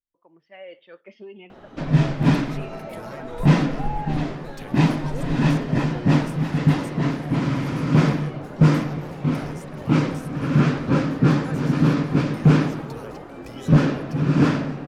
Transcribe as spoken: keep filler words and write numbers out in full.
cómo se ha hecho que su dinero está